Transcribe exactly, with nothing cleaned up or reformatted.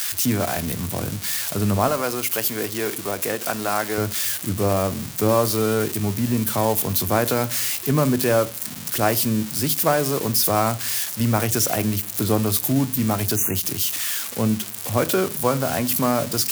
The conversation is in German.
Tiefe einnehmen wollen. Also normalerweise sprechen wir hier über Geldanlage, über Börse, Immobilienkauf und so weiter. Immer mit der gleichen Sichtweise, und zwar, wie mache ich das eigentlich besonders gut, wie mache ich das richtig? Und heute wollen wir eigentlich mal das